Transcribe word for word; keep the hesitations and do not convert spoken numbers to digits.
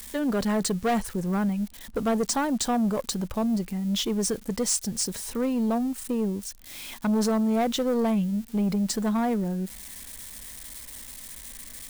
soon got out of breath with running, but by the time Tom got to the pond again, she was at the distance of three long fields, and was on the edge of a lane leading to the high road.